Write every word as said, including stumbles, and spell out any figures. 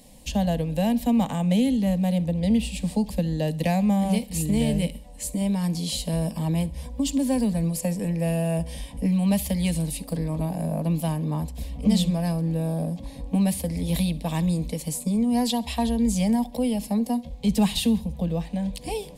ان شاء الله رمضان فما اعمال مريم بن ميمي باش نشوفوك في الدراما؟ لا سنة لا سنة ما عنديش اعمال، مش بالضروره المسلسل الممثل يظهر في كل رمضان معناتها نجم راهو الممثل يغيب عامين ثلاث سنين ويرجع بحاجه مزيانه وقويه فهمت؟ يتوحشوه نقولوا احنا. اي